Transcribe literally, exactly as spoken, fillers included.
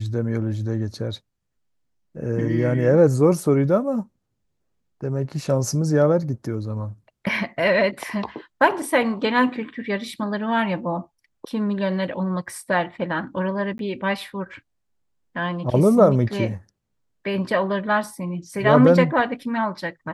Biyolojide geçer. Ee, yani Hmm, evet zor soruydu ama demek ki şansımız yaver gitti o zaman. evet. Bence sen genel kültür yarışmaları var ya bu. Kim milyoner olmak ister falan. Oralara bir başvur. Yani Alırlar mı kesinlikle ki? bence alırlar seni. Seni Ya ben almayacaklar da kimi alacaklar?